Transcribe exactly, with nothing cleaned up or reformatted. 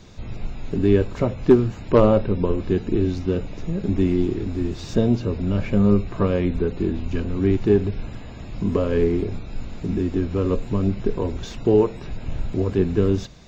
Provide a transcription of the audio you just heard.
The attractive part about it is that the, the sense of national pride that is generated by the development of sport, what it does